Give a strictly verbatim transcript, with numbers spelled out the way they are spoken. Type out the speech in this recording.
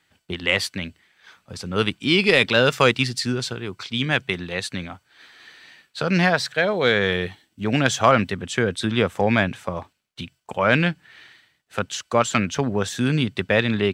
belastning. Og hvis der er noget, vi ikke er glade for i disse tider, så er det jo klimabelastninger. Sådan her skrev øh, Jonas Holm, debattør, tidligere formand for De Grønne, for godt sådan to uger siden i et debatindlæg